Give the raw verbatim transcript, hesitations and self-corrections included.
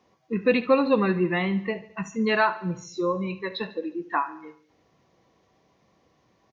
Il pericoloso malvivente assegnerà missioni ai cacciatori di taglie.